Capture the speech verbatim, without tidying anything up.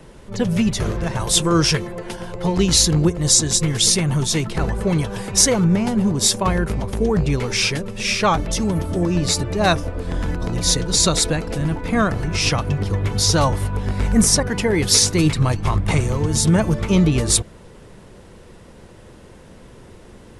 to veto the House version. Police and witnesses near San Jose, California, say a man who was fired from a Ford dealership shot two employees to death. Police say the suspect then apparently shot and killed himself. And Secretary of State Mike Pompeo has met with India's